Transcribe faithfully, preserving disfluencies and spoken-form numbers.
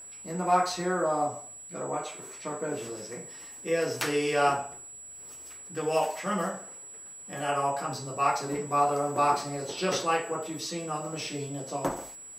In the box here, uh, got to watch for sharp edges, I think, is the uh, DeWalt trimmer, and that all comes in the box. I didn't bother unboxing it. It's just like what you've seen on the machine. It's all